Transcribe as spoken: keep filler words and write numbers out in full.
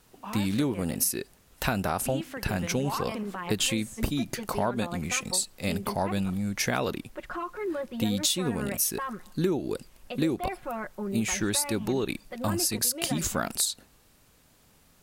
第六ordinance, 碳达峰、碳中和 achieve peak carbon emissions and carbon neutrality. 第七个ordinance, 六稳、六保 ensure stability on six key fronts.